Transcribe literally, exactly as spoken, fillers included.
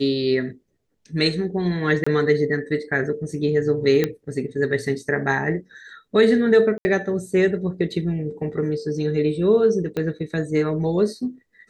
E mesmo com as demandas de dentro de casa, eu consegui resolver, consegui fazer bastante trabalho. Hoje não deu para pegar tão cedo, porque eu tive um compromissozinho religioso, depois eu fui fazer almoço.